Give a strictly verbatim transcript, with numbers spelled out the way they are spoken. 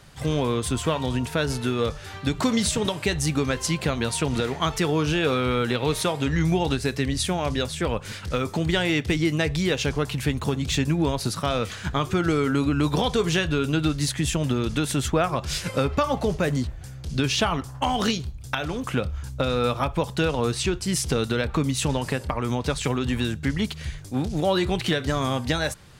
Euh, ce soir dans une phase de, de commission d'enquête zygomatique, hein, bien sûr nous allons interroger euh, les ressorts de l'humour de cette émission, hein, bien sûr euh, combien est payé Nagui à chaque fois qu'il fait une chronique chez nous, hein, ce sera euh, un peu le, le, le grand objet de nos discussions de, de ce soir, euh, pas en compagnie de Charles-Henri Aloncle, euh, rapporteur euh, ciotiste de la commission d'enquête parlementaire sur l'audiovisuel public. Vous vous rendez compte qu'il a bien, bien